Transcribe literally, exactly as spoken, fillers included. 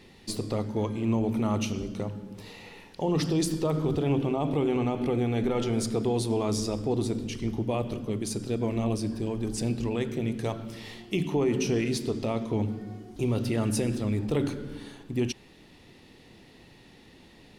isto tako i novog načelnika. Ono što je isto tako trenutno napravljeno, napravljena je građevinska dozvola za poduzetnički inkubator koji bi se trebao nalaziti ovdje u centru Lekenika i koji će isto tako imati jedan centralni trg gdje će